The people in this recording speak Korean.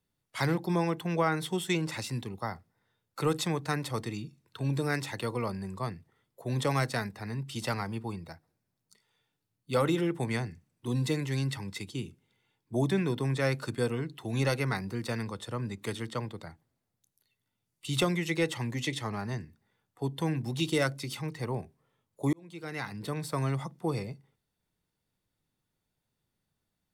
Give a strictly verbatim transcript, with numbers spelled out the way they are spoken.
바늘구멍을 통과한 소수인 자신들과 그렇지 못한 저들이 동등한 자격을 얻는 건 공정하지 않다는 비장함이 보인다. 열의를 보면 논쟁 중인 정책이 모든 노동자의 급여를 동일하게 만들자는 것처럼 느껴질 정도다. 비정규직의 정규직 전환은 보통 무기계약직 형태로 고용기간의 안정성을 확보해